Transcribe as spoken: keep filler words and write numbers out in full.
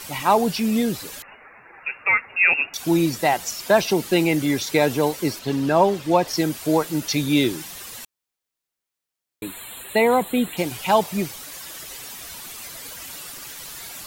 How would you use it? Squeeze that special thing into your schedule is to know what's important to you. Therapy can help you